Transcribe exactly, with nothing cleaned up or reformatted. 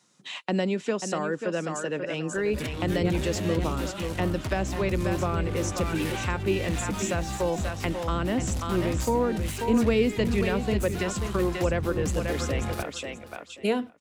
And then you feel and sorry you feel for them sorry instead of angry, and then yeah. you just move on. And the best way to move on is to be happy and successful and honest moving forward in ways that do nothing but disprove whatever it is that they're saying about you. Yeah.